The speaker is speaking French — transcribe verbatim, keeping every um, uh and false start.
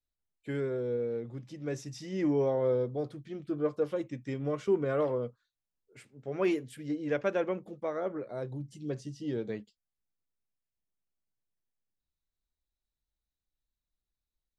que euh, Good Kid, Mad City ou euh, Born to Pimp, To Butterfly, t'étais moins chaud. Mais alors, euh, je, pour moi, il n'a pas d'album comparable à Good Kid, Mad City, euh, Drake.